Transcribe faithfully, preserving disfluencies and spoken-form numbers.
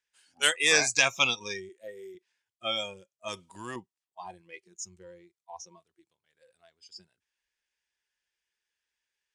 There is definitely a a, a group. Well, I didn't make it. Some very awesome other people made it, and I was just in it.